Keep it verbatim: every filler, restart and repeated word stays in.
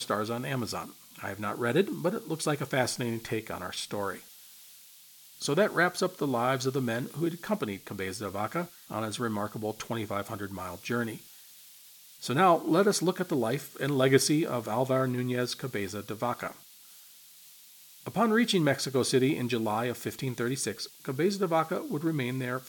stars on Amazon. I have not read it, but it looks like a fascinating take on our story. So that wraps up the lives of the men who had accompanied Cabeza de Vaca on his remarkable twenty-five hundred mile journey. So now let us look at the life and legacy of Alvar Núñez Cabeza de Vaca. Upon reaching Mexico City in July of fifteen thirty-six, Cabeza de Vaca would remain there